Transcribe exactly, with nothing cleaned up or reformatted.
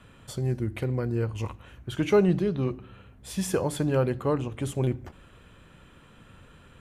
Enseigner de quelle manière? Genre, est-ce que tu as une idée de si c'est enseigné à l'école, genre quels sont les